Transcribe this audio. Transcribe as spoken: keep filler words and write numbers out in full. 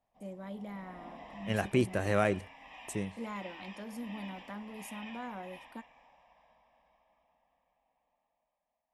se baila como En las pistas de baile. separado. Sí. Claro, entonces, bueno, tango y samba descansan.